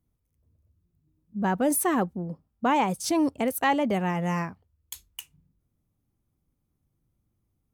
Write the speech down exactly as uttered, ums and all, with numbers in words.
Baban su Habu ba ya cin 'yar tsala da rana.